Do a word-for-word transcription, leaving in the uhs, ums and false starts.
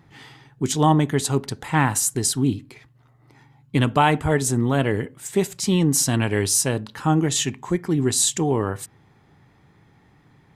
which lawmakers hope to pass this week. In a bipartisan letter, fifteen senators said Congress should quickly restore